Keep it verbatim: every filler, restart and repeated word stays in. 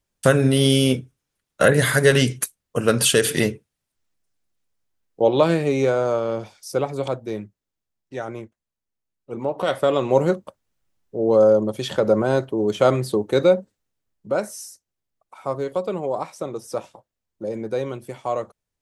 فني، أي حاجة ليك، ولا أنت شايف إيه؟ والله هي سلاح ذو حدين. يعني الموقع فعلا مرهق ومفيش خدمات وشمس وكده، بس حقيقة هو أحسن للصحة لأن دايما في حركة.